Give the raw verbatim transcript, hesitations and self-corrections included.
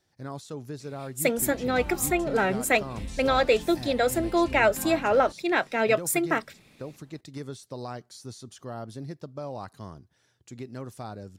誠實愛急升兩成。另外，我哋都見到新高教思考樂天立教育升百。Don't forget to give us the likes, the subscribes, and hit the bell icon to get notified of